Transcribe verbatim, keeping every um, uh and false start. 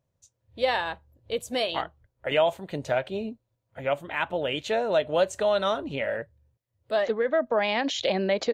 Yeah, it's Maine. Are, are y'all from Kentucky? Are y'all from Appalachia? Like, what's going on here? But the river branched, and they took